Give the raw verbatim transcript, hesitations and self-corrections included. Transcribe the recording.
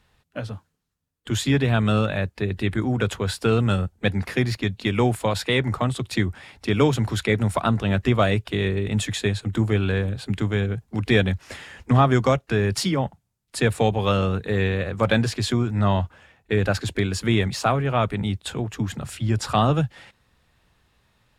Altså. Du siger det her med, at D B U, der tog afsted med, med den kritiske dialog for at skabe en konstruktiv dialog, som kunne skabe nogle forandringer, det var ikke øh, en succes, som du, vil, øh, som du vil vurdere det. Nu har vi jo godt øh, ti år til at forberede, øh, hvordan det skal se ud, når øh, der skal spilles V M i Saudi-Arabien i to tusind fireogtredive.